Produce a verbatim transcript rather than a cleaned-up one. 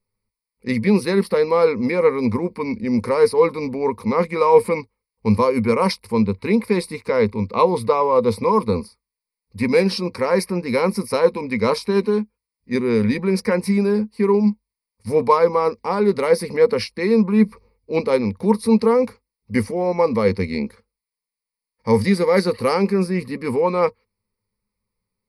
Ich bin selbst einmal mehreren Gruppen im Kreis Oldenburg nachgelaufen und war überrascht von der Trinkfestigkeit und Ausdauer des Nordens. Die Menschen kreisten die ganze Zeit um die Gaststätte, ihre Lieblingskantine, herum, wobei man alle dreißig Meter stehen blieb und einen kurzen trank, bevor man weiterging. Auf diese Weise tranken sich die Bewohner